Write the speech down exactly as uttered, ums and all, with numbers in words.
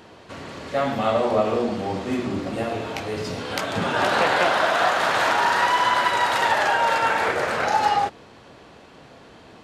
ત્યાં મારો વાલો મોદી રૂપિયા લાવે છે.